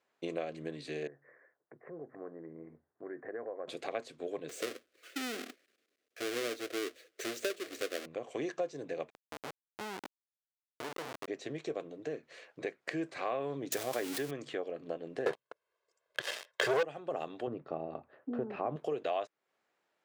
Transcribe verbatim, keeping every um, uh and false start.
이나 아니면 이제 친구 부모님이 우리 데려가 가지고 다 같이 보곤 했어. 음. 그래가지고 불사조 기사단인가 거기까지는 내가 되게 재밌게 봤는데, 근데 그 다음 이제 화가 이름은 기억을 안 나는데 그걸 한번 안 보니까 그 다음 거를 나왔